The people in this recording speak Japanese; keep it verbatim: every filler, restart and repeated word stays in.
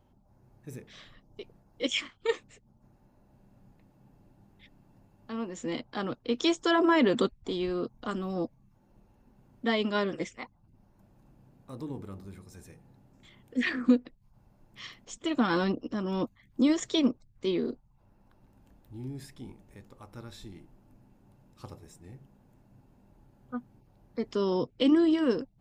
先生。え、えあのですね、あの、エキストラマイルドっていう、あの、ラインがあるんですね。あ、どのブランドでしょうか、先生。知ってるかなあの、あの、ニュースキンっていう、ニュースキン、えっと、新しい肌ですね。あえっと、エヌユー